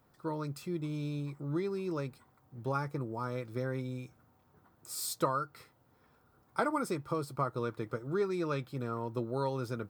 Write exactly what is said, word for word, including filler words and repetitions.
scrolling two D, really like black and white, very stark. I don't want to say post-apocalyptic, but really like, you know, the world is in a